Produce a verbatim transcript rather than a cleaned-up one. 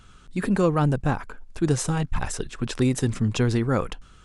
You can go around the back, through the side passage which leads in from Jersey Road.